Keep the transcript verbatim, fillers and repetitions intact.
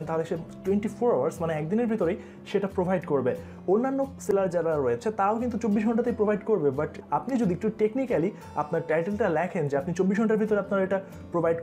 তাহলে সে twenty four hours মানে একদিনের ভিতরেই সেটা প্রোভাইড করবে। অন্যান্য সেলার যারা রয়েছে তারাও কিন্তু চব্বিশ ঘন্টাতেই প্রোভাইড করবে, বাট আপনি যদি একটু টেকনিক্যালি আপনার টাইটেলটা লেখেন যে আপনি চব্বিশ ঘন্টার ভিতরে আপনার এটা প্রোভাইড